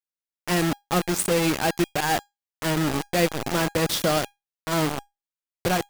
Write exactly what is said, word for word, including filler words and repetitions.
and obviously I did that and gave it my best shot, um, but I